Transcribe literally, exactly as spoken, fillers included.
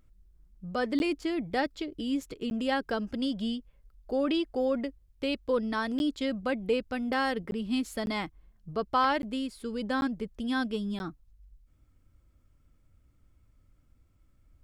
बदले च, Dutch east India company गी कोड़िकोड ते पोन्नानी च बड्डे भंडार गृहें सनै बपार दी सुविधां दित्तियां गेइयां।